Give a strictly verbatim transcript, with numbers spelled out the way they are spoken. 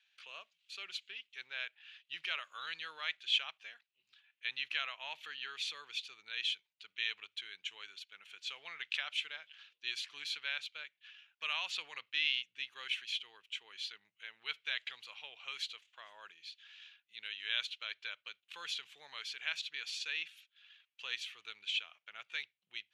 club, so to speak, in that you've got to earn your right to shop there, and you've got to offer your service to the nation to be able to, to enjoy this benefit. So I wanted to capture that, the exclusive aspect, but I also want to be the grocery store of choice, and, and with that comes a whole host of priorities. You know, you asked about that, but first and foremost, it has to be a safe place for them to shop. And I think we